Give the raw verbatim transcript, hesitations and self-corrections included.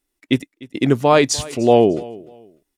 it, it invites flow.